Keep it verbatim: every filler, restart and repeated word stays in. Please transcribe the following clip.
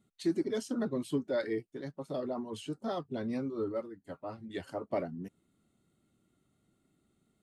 Che, te quería hacer una consulta. Este, la vez pasada hablamos. Yo estaba planeando de ver de capaz viajar para México.